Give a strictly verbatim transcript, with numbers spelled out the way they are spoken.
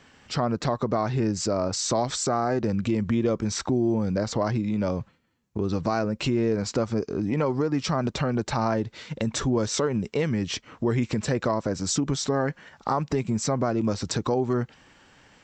trying to talk about his uh, soft side and getting beat up in school, and that's why he, you know, was a violent kid and stuff, you know, really trying to turn the tide into a certain image where he can take off as a superstar. I'm thinking somebody must have took over